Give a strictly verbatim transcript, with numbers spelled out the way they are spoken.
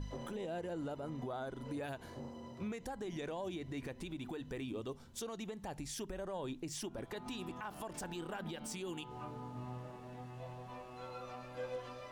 nucleare all'avanguardia. Metà degli eroi e dei cattivi di quel periodo sono diventati supereroi e super cattivi a forza di radiazioni.